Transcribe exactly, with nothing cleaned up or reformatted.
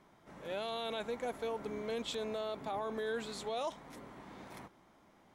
Yeah, and I think I failed to mention uh, power mirrors as well.